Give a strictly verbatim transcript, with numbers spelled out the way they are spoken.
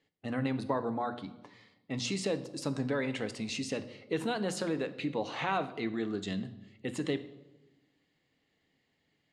and her name was Barbara Markey. And she said something very interesting. She said, it's not necessarily that people have a religion, it's that they